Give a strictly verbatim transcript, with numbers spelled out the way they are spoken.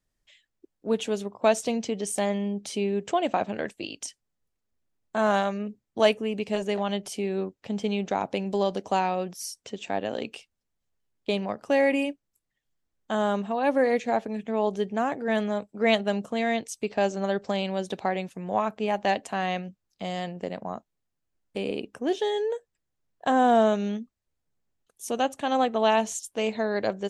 which was requesting to descend to twenty-five hundred feet. Um, likely because they wanted to continue dropping below the clouds to try to, like, gain more clarity. Um, however, air traffic control did not grant them, grant them clearance because another plane was departing from Milwaukee at that time, and they didn't want a collision. Um, so that's kind of like the last they heard of this